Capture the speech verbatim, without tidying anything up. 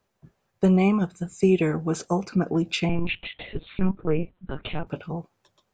The name of the theatre was ultimately changed to simply The Capitol.